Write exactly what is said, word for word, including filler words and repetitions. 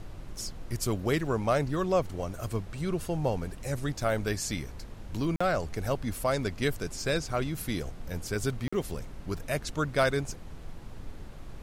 It's a way to remind your loved one of a beautiful moment every time they see it. Blue Nile can help you find the gift that says how you feel and says it beautifully with expert guidance